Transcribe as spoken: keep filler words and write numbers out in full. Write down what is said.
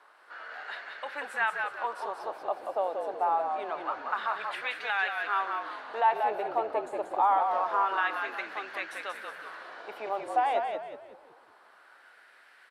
opens up all sorts of, of thoughts about, you know, how we treat life, how life in the context of art, or how life in the context of, if you want, science.